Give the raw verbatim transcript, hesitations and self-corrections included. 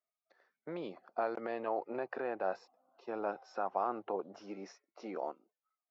Mi, almenaŭ, ne kredas, ke la savanto diris tion.